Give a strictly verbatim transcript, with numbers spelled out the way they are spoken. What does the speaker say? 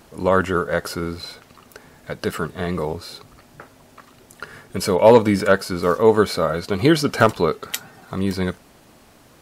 larger x's at different angles. And so all of these x's are oversized. And here's the template. I'm using a